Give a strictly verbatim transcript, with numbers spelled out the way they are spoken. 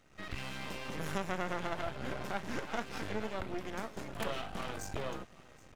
You know I'm leaving out? Uh, on a scale